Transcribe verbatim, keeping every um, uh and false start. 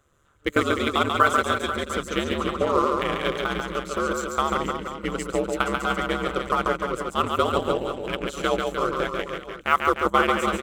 Because of the unprecedented mix of genuine horror and at times absurdist comedy, he was told time and time again that the project was unfilmable and it was shelved for a decade. After providing some